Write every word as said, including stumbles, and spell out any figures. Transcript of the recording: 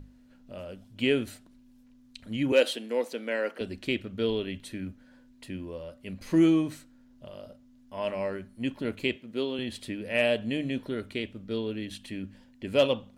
uh, give U S and North America the capability to to uh, improve uh, on our nuclear capabilities, to add new nuclear capabilities, to develop